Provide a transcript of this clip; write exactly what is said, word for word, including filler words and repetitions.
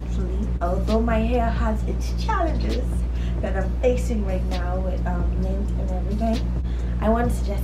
Actually, although my hair has its challenges that I'm facing right now with um, length and everything, I want to suggest